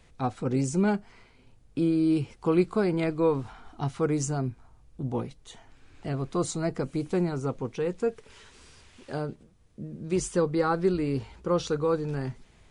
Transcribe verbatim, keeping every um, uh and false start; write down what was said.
aforizma i koliko je njegov aforizam ubojit? Evo, to su neka pitanja za početak. Vi ste objavili prošle godine